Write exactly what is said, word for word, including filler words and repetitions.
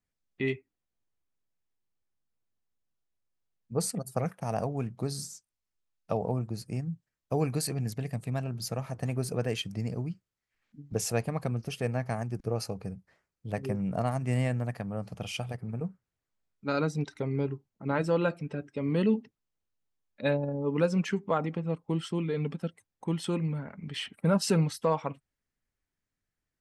ايه؟ بص انا اتفرجت على اول جزء او اول جزئين. اول جزء بالنسبه لي كان فيه ملل بصراحه، تاني جزء بدأ يشدني قوي. بس بعد كده ما كملتوش لان انا كان عندي دراسه وكده. أيوة. لكن انا عندي نيه ان انا اكمله. انت ترشح لي اكمله؟ لا، لازم تكمله. انا عايز اقول لك انت هتكمله. آه ولازم تشوف بعديه بيتر كول سول، لان بيتر كول سول ما مش في نفس المستوى حرفيا.